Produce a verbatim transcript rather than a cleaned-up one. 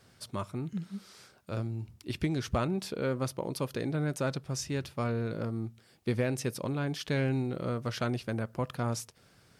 machen. Mhm. Ähm, ich bin gespannt, äh, was bei uns auf der Internetseite passiert, weil ähm, wir werden es jetzt online stellen, äh, wahrscheinlich, wenn der Podcast